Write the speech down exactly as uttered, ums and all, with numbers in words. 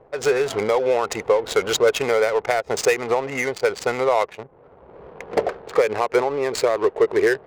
as is with no warranty, folks. So just let you know that we're passing statements on to you instead of sending it to auction. Let's go ahead and hop in on the inside real quickly here.